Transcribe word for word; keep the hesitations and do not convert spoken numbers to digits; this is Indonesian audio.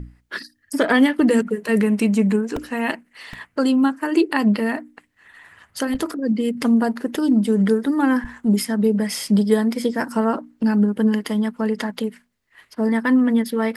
Soalnya aku udah gonta-ganti judul tuh kayak lima kali ada. Soalnya tuh kalau di tempatku tuh judul tuh malah bisa bebas diganti sih Kak kalau ngambil penelitiannya kualitatif. Soalnya kan menyesuaikan